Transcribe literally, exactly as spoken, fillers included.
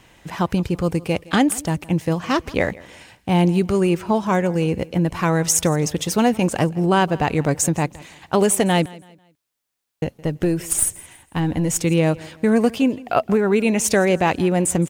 helping people to get unstuck and feel happier. And you believe wholeheartedly that in the power of stories, which is one of the things I love about your books. In fact, Alyssa and I, the, the booths um, in the studio, we were looking, we were reading a story about you and some